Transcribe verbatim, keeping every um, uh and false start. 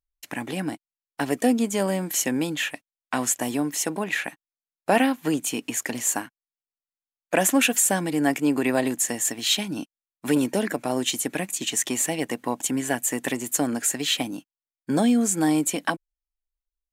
проблемы, а в итоге делаем все меньше, а устаем все больше. Пора выйти из колеса. Прослушав саммари на книгу «Революция совещаний», вы не только получите практические советы по оптимизации традиционных совещаний, но и узнаете об